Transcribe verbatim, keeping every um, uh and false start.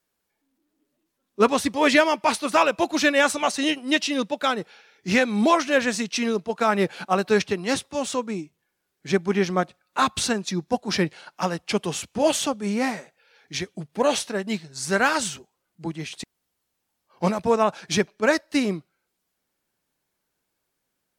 Lebo si povieš, ja mám pastor stále pokušený, ja som asi nečinil pokánie. Je možné, že si činil pokánie, ale to ešte nespôsobí, že budeš mať absenciu pokušení. Ale čo to spôsobí je, že uprostred nich zrazu budeš cítiť. Ona povedala, že predtým